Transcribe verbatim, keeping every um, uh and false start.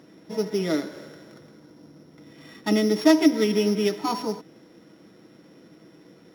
of the earth. And in the second reading, the Apostle